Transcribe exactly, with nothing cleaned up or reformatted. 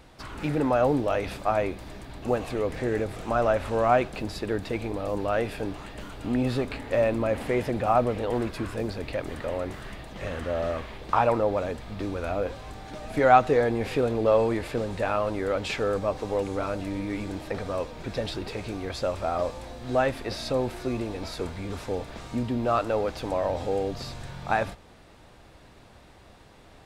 Even in my own life, I went through a period of my life where I considered taking my own life, and music and my faith in God were the only two things that kept me going. And uh, I don't know what I'd do without it. If you're out there and you're feeling low, you're feeling down, you're unsure about the world around you, you even think about potentially taking yourself out. Life is so fleeting and so beautiful. You do not know what tomorrow holds. I've